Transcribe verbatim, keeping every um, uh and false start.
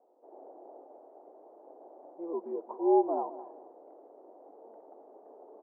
He will be a cool mount.